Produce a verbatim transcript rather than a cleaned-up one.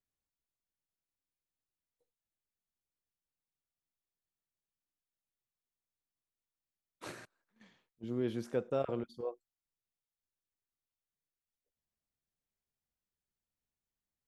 Jouer jusqu'à tard le soir.